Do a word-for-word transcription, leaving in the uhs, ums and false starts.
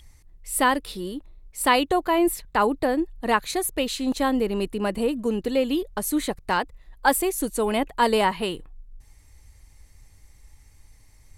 सारखी cytokines Touton राक्षस पेशींच्या निर्मितीमध्ये गुंतलेली असू शकतात असे सुचवण्यात आले आहे.